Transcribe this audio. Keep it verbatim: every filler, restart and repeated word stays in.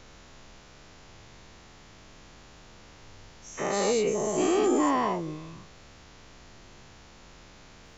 скажи ты надо